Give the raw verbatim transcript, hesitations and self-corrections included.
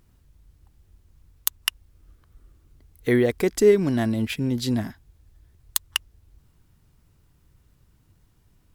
Ewia ketee mu na nantwi no gyina.